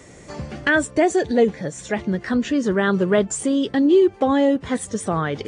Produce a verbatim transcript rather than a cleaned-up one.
As desert locusts threaten the countries around the Red Sea, a new biopesticide